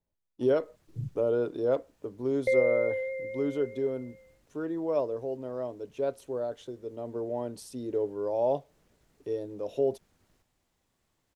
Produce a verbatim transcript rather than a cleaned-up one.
Yep, that is. Yep, the Blues are Blues are doing pretty well. They're holding their own. The Jets were actually the number one seed overall in the whole